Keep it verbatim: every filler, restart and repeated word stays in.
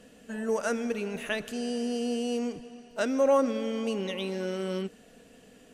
كل أمر حكيم أمرا من عند